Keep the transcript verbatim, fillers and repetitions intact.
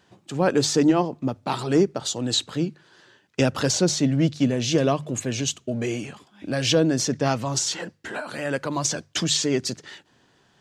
Tu vois, le Seigneur m'a parlé par son esprit et après ça, c'est lui qui l'agit alors qu'on fait juste obéir. La jeune, elle s'était avancée, elle pleurait, elle a commencé à tousser, et cetera.